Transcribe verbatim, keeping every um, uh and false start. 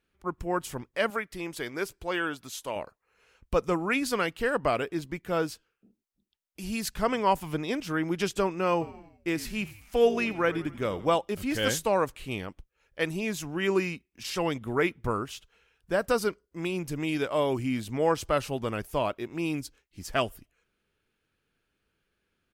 reports from every team saying this player is the star. But the reason I care about it is because he's coming off of an injury, and we just don't know, is he fully ready to go? Well, if he's okay. the star of camp and he's really showing great burst, that doesn't mean to me that, oh, he's more special than I thought. It means he's healthy.